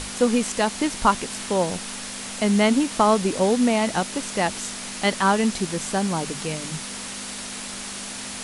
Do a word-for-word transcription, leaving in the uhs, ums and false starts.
So he stuffed his pockets full, and then he followed the old man up the steps and out into the sunlight again.